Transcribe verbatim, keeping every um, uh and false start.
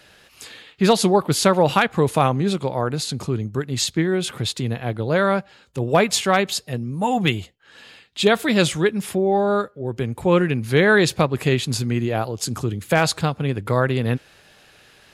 He's also worked with several high-profile musical artists, including Britney Spears, Christina Aguilera, The White Stripes, and Moby. Jeffrey has written for or been quoted in various publications and media outlets, including Fast Company, The Guardian, and